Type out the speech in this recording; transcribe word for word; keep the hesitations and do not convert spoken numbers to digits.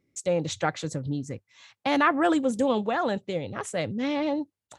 understand the structures of music. And I really was doing well in theory. And I said, man,